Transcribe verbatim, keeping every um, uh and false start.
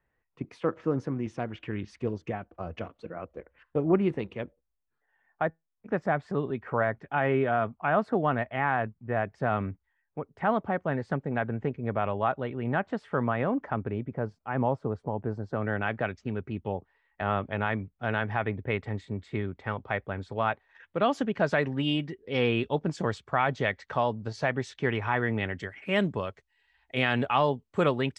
to start filling some of these cybersecurity skills gap uh, jobs that are out there. But what do you think, Kip? I think that's absolutely correct. I uh, I also want to add that um, what, talent pipeline is something I've been thinking about a lot lately, not just for my own company, because I'm also a small business owner and I've got a team of people, um, and I'm and I'm having to pay attention to talent pipelines a lot, but also because I lead a open source project called the Cybersecurity Hiring Manager Handbook, and I'll put a link